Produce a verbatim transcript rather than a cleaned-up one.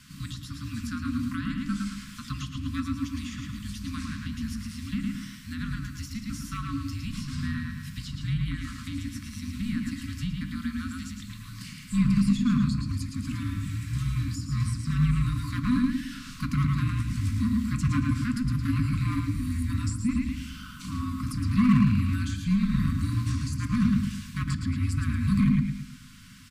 Хочется забыть о этом проекте, о том, что, возможно, еще будем снимать на Пекинской земле. Наверное, это действительно самое удивительное впечатление от Пекинской земли, от тех людей, которые нас здесь принимают. Нет, есть еще одна сказать, которая спланирована в ходу, которая хотела отдыхать, тут поехала в монастырь, который наш фильм был представлен. Бабушка, не знаю, много ли